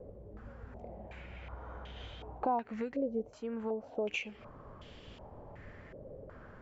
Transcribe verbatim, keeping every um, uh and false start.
как выглядит символ сочи